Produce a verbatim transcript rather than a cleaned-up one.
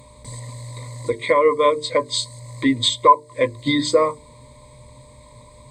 The caravans had been stopped at Giza.